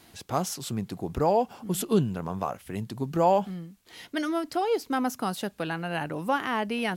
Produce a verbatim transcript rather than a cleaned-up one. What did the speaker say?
pass och som inte går bra. Mm. Och så undrar man varför det inte går bra. Mm. Men om man tar just Mamma Scans köttbullarna där då. Vad är det egentligen?